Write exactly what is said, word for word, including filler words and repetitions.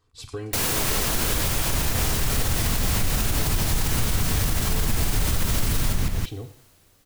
Spring. No.